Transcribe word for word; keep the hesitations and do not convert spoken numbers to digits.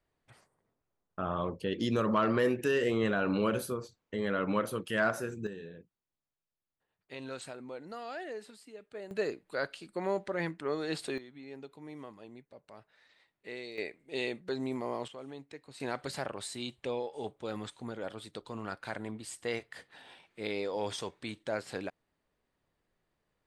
Ah, ok. Y normalmente en el almuerzo, en el almuerzo, ¿qué haces de... En los almuerzos, no, eso sí depende. Aquí como por ejemplo estoy viviendo con mi mamá y mi papá, eh, eh, pues mi mamá usualmente cocina pues arrocito o podemos comer arrocito con una carne en bistec eh, o sopitas.